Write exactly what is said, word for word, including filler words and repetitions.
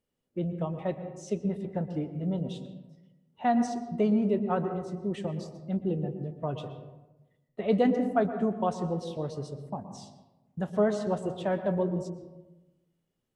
income had significantly diminished. Hence, they needed other institutions to implement their project. They identified two possible sources of funds. The first was the charitable institution